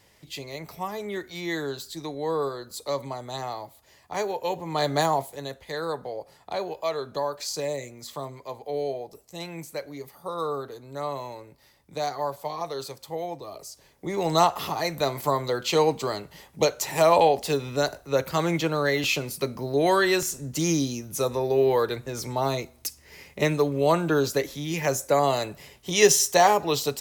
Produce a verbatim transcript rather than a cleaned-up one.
teaching. Incline your ears to the words of my mouth. I will open my mouth in a parable. I will utter dark sayings from of old, things that we have heard and known, that our fathers have told us. We will not hide them from their children, but tell to the, the coming generations the glorious deeds of the Lord and his might, and the wonders that he has done. He established a